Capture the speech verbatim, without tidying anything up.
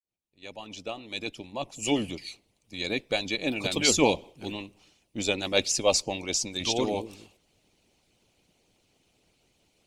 Yabancıdan medet ummak zuldür diyerek bence en önemlisi o. Bunun evet. üzerinden belki Sivas Kongresi'nde işte doğru, o doğru.